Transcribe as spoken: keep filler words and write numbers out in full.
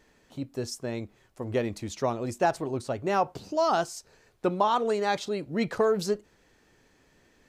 keep this thing from getting too strong. At least that's what it looks like now. Plus, the modeling actually recurves it